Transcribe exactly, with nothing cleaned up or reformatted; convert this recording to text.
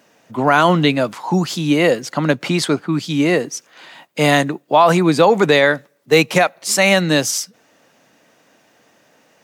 grounding of who he is, coming to peace with who he is. And while he was over there, they kept saying this